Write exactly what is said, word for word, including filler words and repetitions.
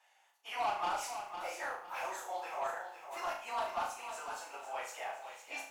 Elon Musk, take your household in order. I feel like Elon Musk needs to listen to the voice cast. He's